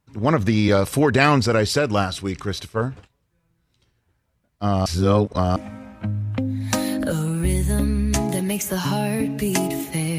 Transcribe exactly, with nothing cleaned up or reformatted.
one of the uh, four downs that I said last week, Christopher. Uh, so, uh, a rhythm that makes the heart beat fair.